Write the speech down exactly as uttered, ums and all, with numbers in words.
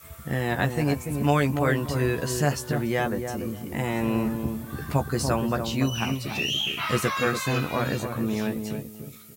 Uh, I think it's more important to assess the reality and focus on what you have to do as a person or as a community.